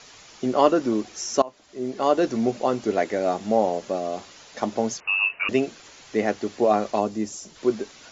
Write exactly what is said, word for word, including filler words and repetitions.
in order to solve, in order to move on to like a more of a kampung, I think they have to put on all this, put the,